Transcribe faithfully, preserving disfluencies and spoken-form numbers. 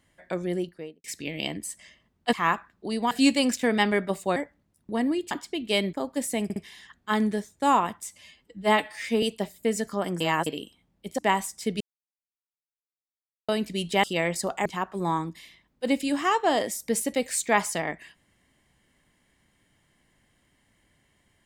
a really great experience. A tap, we want a few things to remember before. When we want to begin focusing on the thoughts that create the physical anxiety, it's best to be going to be gentle here, so I tap along. But if you have a specific stressor,